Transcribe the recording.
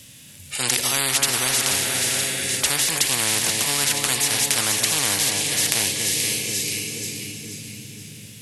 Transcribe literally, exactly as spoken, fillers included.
From the Irish to the rescue, Tercentina, the Polish princess Clementina's escape.